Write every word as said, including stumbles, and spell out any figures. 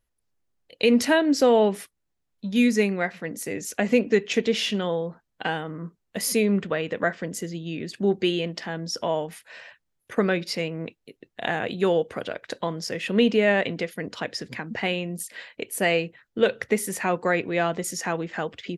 in terms of using references, I think the traditional um, assumed way that references are used will be in terms of promoting uh, your product on social media in different types of campaigns. It's a, look, this is how great we are. This is how we've helped people